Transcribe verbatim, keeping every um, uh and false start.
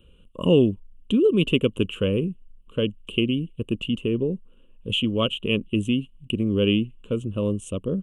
"Oh, do let me take up the tray," cried Katy at the tea table, as she watched Aunt Izzie getting ready Cousin Helen's supper.